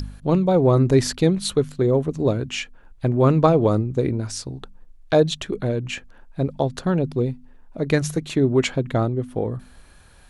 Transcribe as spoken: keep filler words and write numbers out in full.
One by one they skimmed swiftly over the ledge, and one by one they nestled, edge to edge, and alternately, against the cube which had gone before.